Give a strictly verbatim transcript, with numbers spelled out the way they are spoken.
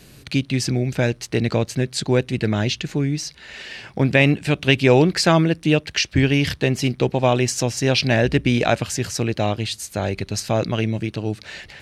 gibt in unserem Umfeld, denen geht es nicht so gut wie den meisten von uns. Und wenn für die Region gesammelt wird, spüre ich, dann sind die Oberwalliser sehr schnell dabei, einfach sich solidarisch zu zeigen. Das fällt mir immer wieder auf.